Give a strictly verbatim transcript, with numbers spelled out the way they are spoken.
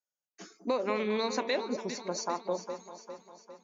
Boh, non, non sapevo che fosse passato.